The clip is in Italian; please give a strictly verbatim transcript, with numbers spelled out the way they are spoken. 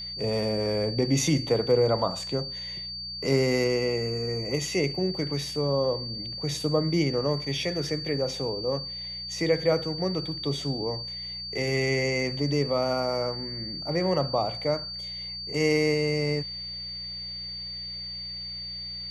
eh, babysitter, però era maschio. E, e sì, comunque questo, questo bambino, no, crescendo sempre da solo, si era creato un mondo tutto suo e vedeva, mm, aveva una barca e